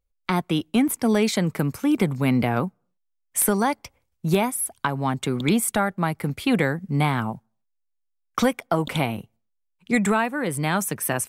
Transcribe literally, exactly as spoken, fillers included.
At the Installation Completed window, select Yes, I want to restart my computer now. Click OK. Your driver is now successful.